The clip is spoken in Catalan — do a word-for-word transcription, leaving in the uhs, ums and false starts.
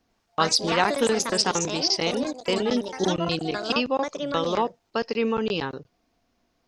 Els miracles de Sant Vicent tenen un inequívoc valor patrimonial.